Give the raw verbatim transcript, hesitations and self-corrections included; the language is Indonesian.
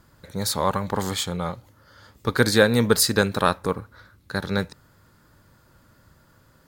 Hanya seorang profesional. Pekerjaannya bersih dan teratur karena